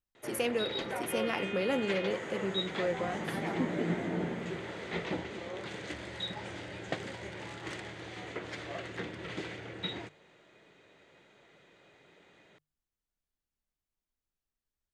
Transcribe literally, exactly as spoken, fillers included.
Chị xem được, chị xem lại được mấy lần liền đấy, tại vì buồn cười quá.